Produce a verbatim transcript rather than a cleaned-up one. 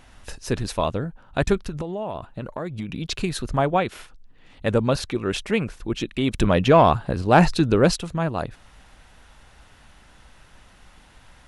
said his father, I took to the law, and argued each case with my wife, and the muscular strength which it gave to my jaw has lasted the rest of my life.